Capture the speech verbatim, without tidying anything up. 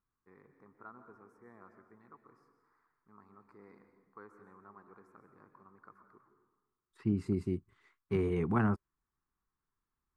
eh, temprano empezaste a hacer dinero, pues me imagino que puedes tener una mayor estabilidad económica a futuro. Sí, sí, sí. Eh, bueno,